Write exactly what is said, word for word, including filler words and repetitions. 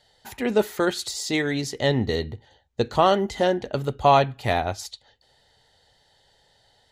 After the first series ended, the content of the podcast